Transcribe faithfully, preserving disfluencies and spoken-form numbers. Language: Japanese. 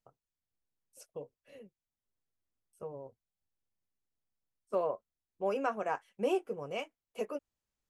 そう、そう、そう。もう今ほら、メイクもね、テク